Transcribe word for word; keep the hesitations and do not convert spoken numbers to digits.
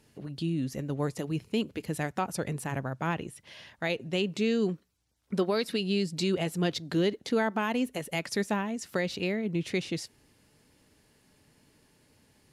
we use and the words that we think, because our thoughts are inside of our bodies, right? They do, the words we use do as much good to our bodies as exercise, fresh air, and nutritious